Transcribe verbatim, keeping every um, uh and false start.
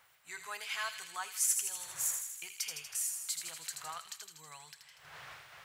You're going to have the life skills it takes to be able to go out into the world